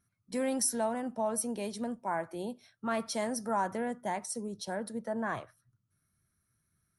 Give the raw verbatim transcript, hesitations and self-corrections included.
During Sloane and Paul's engagement party, My Chan's brother attacks Richard with a knife.